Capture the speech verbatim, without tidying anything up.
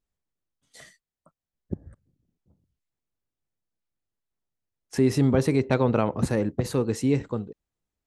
Sí, sí, me parece que está contra, o sea, el peso que sigue es contra,